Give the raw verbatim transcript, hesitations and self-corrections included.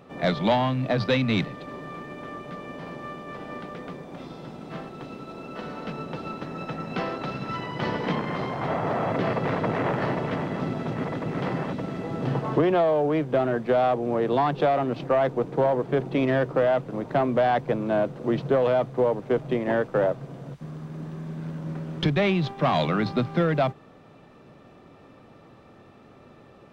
as long as they need it. We know we've done our job when we launch out on a strike with twelve or fifteen aircraft and we come back and uh, we still have twelve or fifteen aircraft. Today's Prowler is the third up